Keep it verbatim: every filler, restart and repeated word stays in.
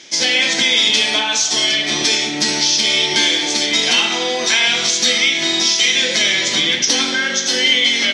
Saves me in my strangling. She bends me. I don't have to speak. She defends me. A trucker's dream.